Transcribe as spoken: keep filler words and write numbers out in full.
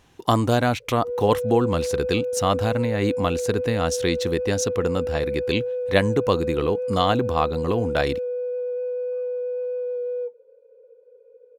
അന്താരാഷ്ട്ര കോർഫ്ബോൾ മത്സരത്തിൽ സാധാരണയായി മത്സരത്തെ ആശ്രയിച്ച് വ്യത്യാസപ്പെടുന്ന ദൈർഘ്യത്തിൽ രണ്ട് പകുതികളോ നാല് ഭാഗങ്ങളോ ഉണ്ടായിരിക്കും.